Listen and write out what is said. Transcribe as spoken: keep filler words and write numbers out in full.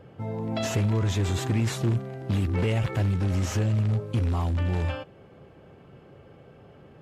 Senhor Jesus Cristo, liberta-me do desânimo e mau humor.